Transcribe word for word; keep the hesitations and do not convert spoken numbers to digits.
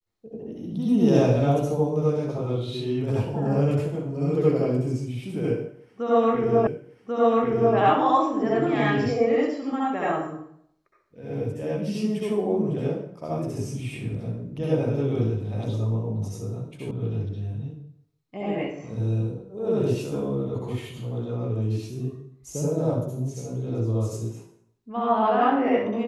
İlgili yani artık onlara ne kadar şeyi de onlara, onlara da kalitesi düştü de. Doğru doğru. Ee, Doğru doğru. e, Ama olsun canım, yani bir olunca şeyleri tutmak lazım. evet yani bir şey çok olunca kalitesi düşüyor. Yani genelde böyledir. Her zaman olmasa da çok öyledir yani. Evet. Ee, öyle işte öyle koşturmacalarla geçti. Sen ne yaptın? Sen biraz bahset. Valla ben de